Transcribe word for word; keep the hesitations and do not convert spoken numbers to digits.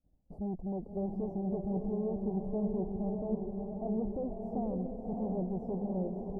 me to make verses and give material to the twenty of Canto of the first psalm, which is of the Psalms.